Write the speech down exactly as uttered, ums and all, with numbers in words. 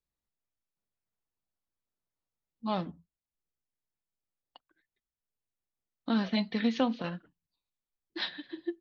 Ouais. Ah, c'est intéressant ça.